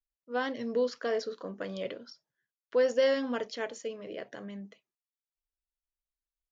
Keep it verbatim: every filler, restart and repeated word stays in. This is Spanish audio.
van en busca de sus compañeros, pues deben marcharse inmediatamente.